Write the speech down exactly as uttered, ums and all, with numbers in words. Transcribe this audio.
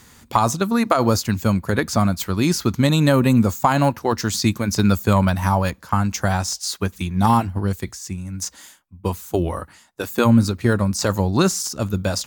positively by Western film critics on its release, with many noting the final torture sequence in the film and how it contrasts with the non-horrific scenes before. The film has appeared on several lists of the best